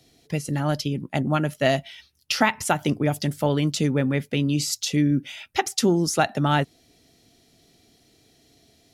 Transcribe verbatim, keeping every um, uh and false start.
personality. And one of the traps I think we often fall into when we've been used to perhaps tools like the Myers